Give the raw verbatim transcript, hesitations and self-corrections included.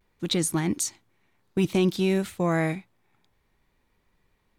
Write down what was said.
which is Lent. We thank you for